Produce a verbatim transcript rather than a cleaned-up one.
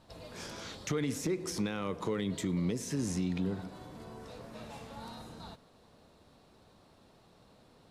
twenty-six now, according to Missus Ziegler.